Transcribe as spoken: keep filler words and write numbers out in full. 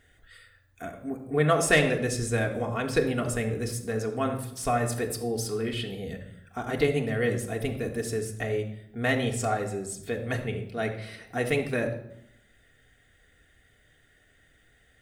Uh, we're not saying that this is a, well, I'm certainly not saying that this there's a one-size-fits-all solution here. I, I don't think there is. I think that this is a many sizes fit many. Like, I think that